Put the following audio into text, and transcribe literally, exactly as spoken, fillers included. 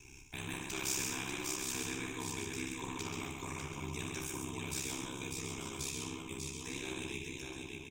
En este escenario se debe competir contra las correspondientes formulaciones de programación entera directa.